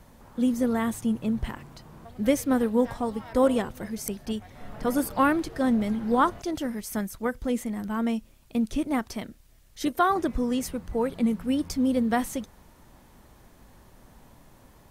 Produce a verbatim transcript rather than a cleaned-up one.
leaves a lasting impact. This mother we'll call Victoria for her safety tells us armed gunmen walked into her son's workplace in Adame and kidnapped him. She filed a police report and agreed to meet investigators.